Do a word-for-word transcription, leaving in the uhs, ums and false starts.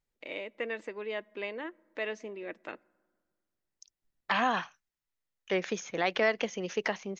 Eh, tener seguridad plena, pero sin libertad. Ah, qué difícil. Hay que ver qué significa sin